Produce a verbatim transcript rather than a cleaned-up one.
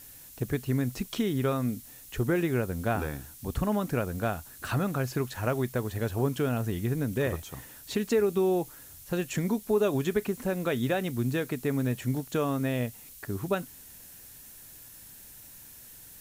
대표팀은 특히 이런 조별리그라든가 네. 뭐 토너먼트라든가 가면 갈수록 잘하고 있다고 제가 저번 주에 나와서 얘기했는데 그렇죠. 실제로도 사실 중국보다 우즈베키스탄과 이란이 문제였기 때문에 중국전의 그 후반